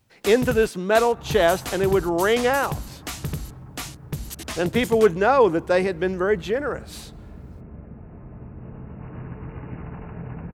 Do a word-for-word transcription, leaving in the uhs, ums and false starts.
into this metal chest, and it would ring out. And people would know that they had been very generous.